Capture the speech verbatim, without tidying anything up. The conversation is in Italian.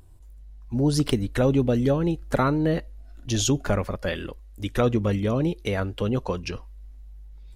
Musiche di Claudio Baglioni tranne "Gesù caro fratello" di Claudio Baglioni e Antonio Coggio.